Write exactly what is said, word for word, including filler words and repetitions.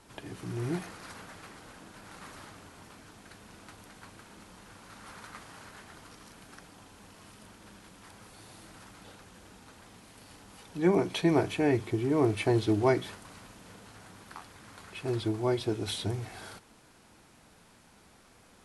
Definitely. You don't want too much, eh? Because you don't want to change the weight. Change the weight of this thing.